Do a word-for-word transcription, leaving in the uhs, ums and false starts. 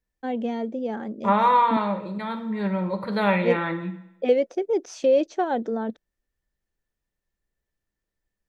geldi yani. Aa, inanmıyorum o kadar E, yani. evet evet şeye çağırdılar.